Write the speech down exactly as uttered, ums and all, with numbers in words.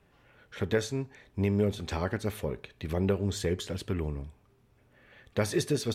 Stattdessen nehmen wir uns den Tag als Erfolg, die Wanderung selbst als Belohnung. Das ist es, was